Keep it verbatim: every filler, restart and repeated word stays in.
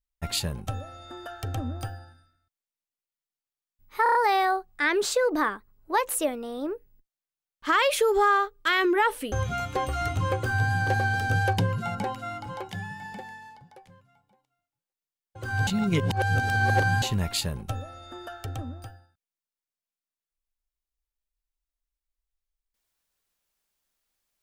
Action. Hello, I'm Shubha. What's your name? Hi Shubha, I am Rafi. Action.